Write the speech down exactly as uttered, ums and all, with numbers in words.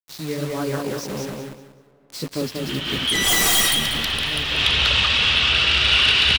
here while you're also supposed to be